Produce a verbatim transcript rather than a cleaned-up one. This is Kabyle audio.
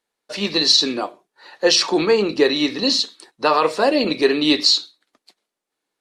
ɣef yidles-nneɣ, acku ma yenger yidles, d aɣref ara inegren yid-s.